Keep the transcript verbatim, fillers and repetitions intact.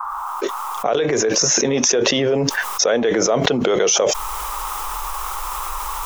Alle Gesetzesinitiativen seien der gesamten Bürgerschaft